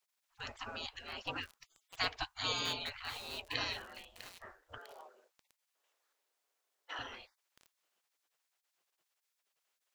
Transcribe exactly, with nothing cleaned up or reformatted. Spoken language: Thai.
มันจะมีอะไรที่แบบเซฟตัวเองหรืออะไรบ้างอะไรใช่